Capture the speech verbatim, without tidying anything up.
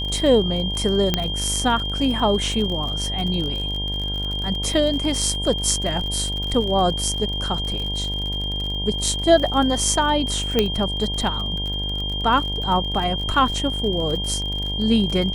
determined to learn exactly how she was anyway, and turned his footsteps towards the cottage, which stood on a side street of the town, backed up by a patch of woods leading